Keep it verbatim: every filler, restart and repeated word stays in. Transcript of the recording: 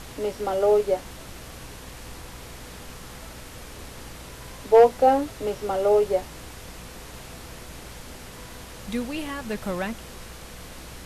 Mismaloya. Boca Mismaloya. Do we have the correct